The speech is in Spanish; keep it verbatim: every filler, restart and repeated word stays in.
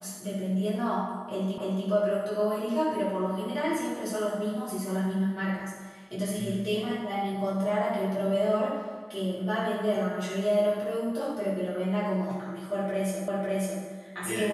dependiendo el, el tipo de producto que vos elijas, pero por lo general siempre son los mismos y son las mismas marcas. Entonces el tema está en encontrar aquel proveedor que va a vender la mayoría de los productos, pero que lo venda como a mejor precio, por precio. Así que